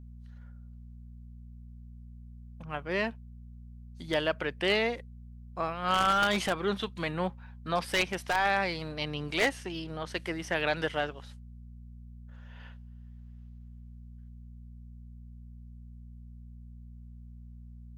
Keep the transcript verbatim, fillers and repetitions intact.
A ver. Ya le apreté. Ay, se abrió un submenú. No sé, está en, en inglés y no sé qué dice a grandes rasgos.